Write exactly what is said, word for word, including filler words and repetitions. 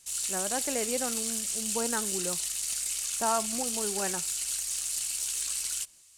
La verdad que le dieron un, un buen ángulo. Estaba muy muy buena.